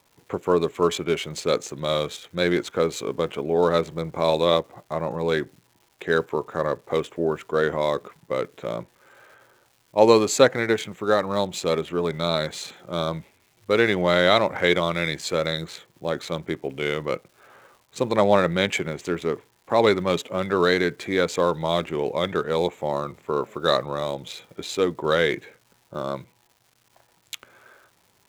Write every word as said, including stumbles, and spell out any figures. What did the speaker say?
prefer the first edition sets the most. Maybe it's because a bunch of lore hasn't been piled up. I don't really care for kind of post-wars Greyhawk, but um, although the second edition Forgotten Realms set is really nice. Um, but anyway, I don't hate on any settings like some people do, but something I wanted to mention is there's a probably the most underrated T S R module under Illitharn for Forgotten Realms. It's so great. Um,